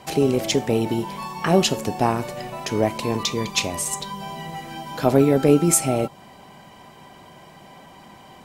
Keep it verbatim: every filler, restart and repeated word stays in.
Lift your baby out of the bath directly onto your chest. Cover your baby's head